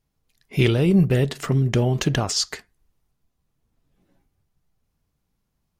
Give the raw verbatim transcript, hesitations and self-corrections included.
He lay in bed from dawn to dusk.